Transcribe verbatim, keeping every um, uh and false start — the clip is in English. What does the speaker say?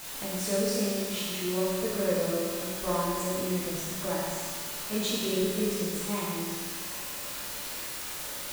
And so saying, she drew off the girdle of bronze and amethyst of glass, and she gave it into his hand.